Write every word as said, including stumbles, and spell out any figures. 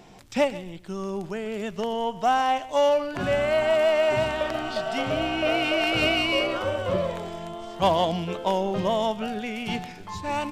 Take away the violins, dear, from a lovely San